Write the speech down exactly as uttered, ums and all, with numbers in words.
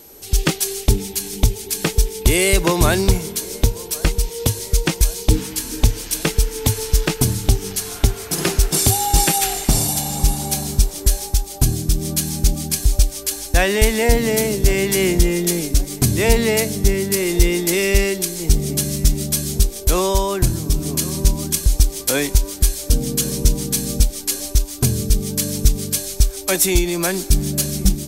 Yebo mani la le le le le le le le le le le le le no no no hey Martini man